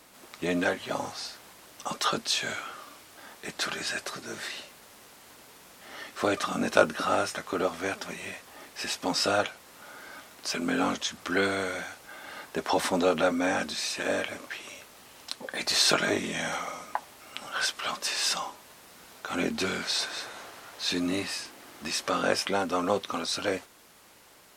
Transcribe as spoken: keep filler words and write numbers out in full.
Il y a une alliance entre Dieu et tous les êtres de vie. Il faut être en état de grâce. La couleur verte, vous voyez, c'est sponsal. C'est le mélange du bleu, des profondeurs de la mer, du ciel, et puis et du soleil euh, resplendissant. Quand les deux s'unissent, disparaissent l'un dans l'autre, quand le soleil